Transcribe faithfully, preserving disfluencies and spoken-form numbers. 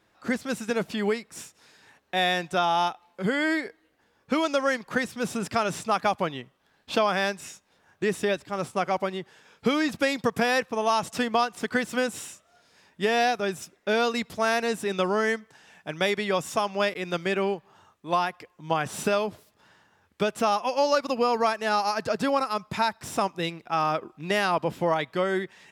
Christmas is in a few weeks, and uh, who who in the room Christmas has kind of snuck up on you? Show of hands. This year it's kind of snuck up on you. Who is being prepared for the last two months for Christmas? Yeah, those early planners in the room, and maybe you're somewhere in the middle like myself. But uh, all over the world right now, I, I do want to unpack something uh, now before I go